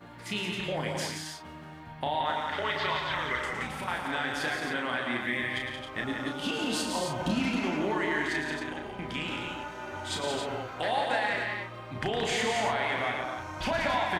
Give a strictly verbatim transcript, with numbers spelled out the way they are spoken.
Team points. On points off target, forty-five to nine, Sacramento had the advantage. And the, the keys of beating the Warriors is this open game. So all that bullshit about playoff